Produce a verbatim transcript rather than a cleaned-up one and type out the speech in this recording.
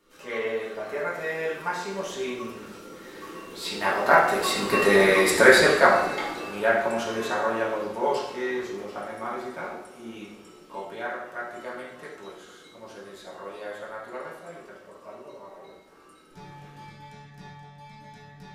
Que la tierra te dé el máximo sin, sin agotarte, sin que te estrese el campo. Mirar cómo se desarrollan los bosques, los animales y tal, y copiar prácticamente pues cómo se desarrolla esa naturaleza y transportarlo a